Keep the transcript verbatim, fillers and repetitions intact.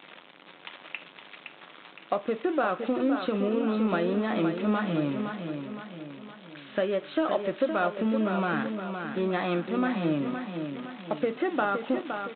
Opepe baako nchemu no mayenya empema hen. Sa yecha opepe baako mu no ma yenya empema hen. Opepe baako